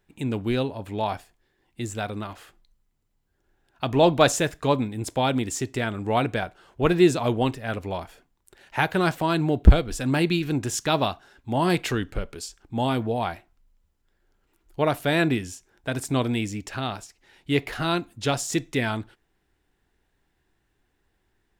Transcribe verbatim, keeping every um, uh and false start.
in the wheel of life. Is that enough? A blog by Seth Godin inspired me to sit down and write about what it is I want out of life. How can I find more purpose and maybe even discover my true purpose, my why? What I found is that it's not an easy task. You can't just sit down